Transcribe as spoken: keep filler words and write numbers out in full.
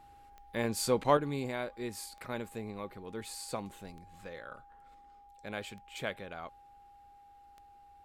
And so part of me ha- is kind of thinking, okay, well, there's something there, and I should check it out.